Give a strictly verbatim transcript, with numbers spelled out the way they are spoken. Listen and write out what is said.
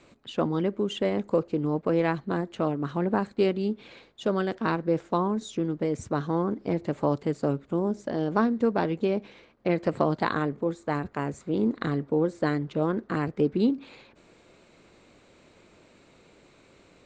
شمال بوشهر، کوکنو، بوی رحمت، چهارمحال بختیاری، شمال غرب فارس، جنوب اصفهان، ارتفاعات زاگرس و همینطور برای ارتفاعات البرز در قزوین، البرز، زنجان، اردبیل